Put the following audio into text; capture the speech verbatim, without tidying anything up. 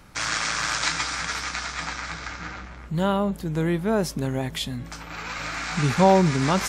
Now to the reverse direction. Behold the mud